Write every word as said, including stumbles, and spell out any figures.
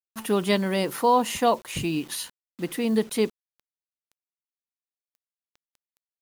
will generate four shock sheets between the tip